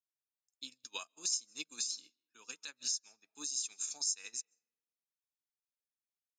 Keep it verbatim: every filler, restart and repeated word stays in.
Il doit aussi négocier le rétablissement des positions françaises